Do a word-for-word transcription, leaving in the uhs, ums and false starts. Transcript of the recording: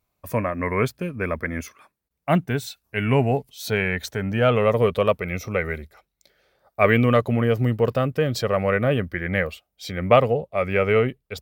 la zona noroeste de la península. Antes, el lobo se extendía a lo largo de toda la península ibérica, habiendo una comunidad muy importante en Sierra Morena y en Pirineos. Sin embargo, a día de hoy,